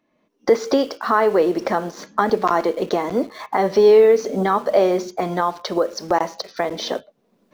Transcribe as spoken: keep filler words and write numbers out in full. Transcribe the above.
The state highway becomes undivided again and veers northeast and north towards West Friendship.